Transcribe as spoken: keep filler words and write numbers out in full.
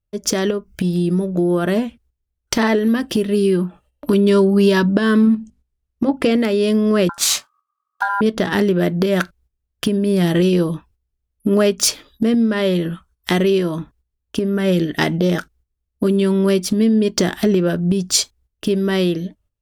calo pii mugure, tal ma kiriyo onyo wi abam mukene aye ngwec mita alip adek ki mia aryo, ngwec me mail aryo ki mail adek onyo ngwec me mita alip abic ki mail